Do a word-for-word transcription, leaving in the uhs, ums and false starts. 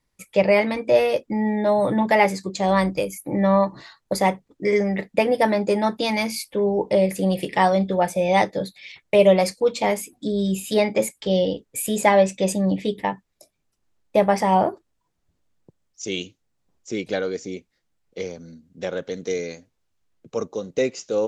que realmente no, nunca las has escuchado antes, no, o sea, l- técnicamente no tienes tú el significado en tu base de datos, pero la escuchas y sientes que sí sabes qué significa. ¿Te ha pasado? Sí, sí, claro que sí. Em, de repente, por contexto